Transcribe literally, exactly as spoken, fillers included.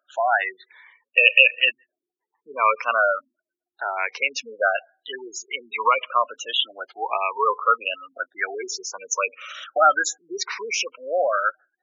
five, it, it, it you know, it kind of uh, came to me that it was in direct competition with uh, Royal Caribbean, like the Oasis, and it's like, wow, this this cruise ship war